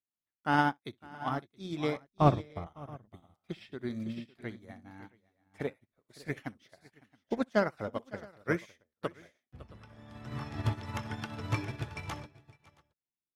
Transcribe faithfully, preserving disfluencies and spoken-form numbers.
قائد معادلة أربعة تشرين تريانا تري وسري خمسة وبتشارك لبقى رش طب